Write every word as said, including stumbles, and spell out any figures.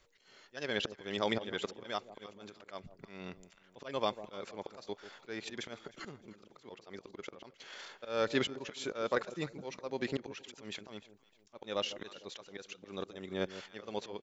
Ja nie wiem jeszcze, co powie Michał. Michał nie wie jeszcze, co powiem ja, ponieważ będzie to taka mm, offline'owa forma podcastu, w której chcielibyśmy, czasami za to z góry przepraszam, e, chcielibyśmy poruszyć e, parę kwestii, bo szkoda byłoby ich nie poruszyć przed samymi świętami, a ponieważ wiecie, jak to z czasem jest, przed Bożym Narodzeniem nigdy nie, nie wiadomo, co